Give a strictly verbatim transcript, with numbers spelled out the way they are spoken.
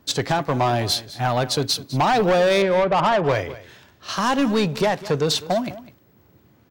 to compromise, Alex. It's my way or the highway. How did we get to this point?